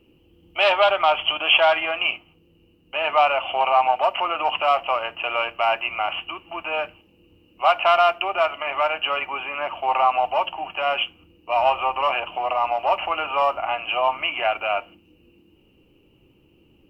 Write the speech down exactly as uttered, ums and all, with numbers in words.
محور مسدود شریانی. محور خرم‌آباد پل دختر تا اطلاع بعدی مسدود بوده و تردد از محور جایگزین خرم‌آباد کوهتشت و آزادراه خرم‌آباد پل زال انجام می‌گردد.